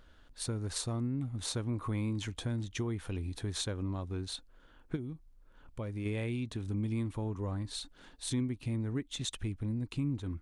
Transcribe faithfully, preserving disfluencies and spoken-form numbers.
So the son of seven queens returns joyfully to his seven mothers, who, by the aid of the millionfold rice, soon became the richest people in the kingdom.